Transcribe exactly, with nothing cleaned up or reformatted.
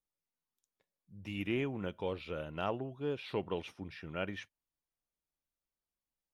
Diré una cosa anàloga sobre els funcionaris públics.